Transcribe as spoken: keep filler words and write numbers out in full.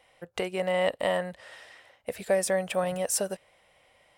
digging it and if you guys are enjoying it. So the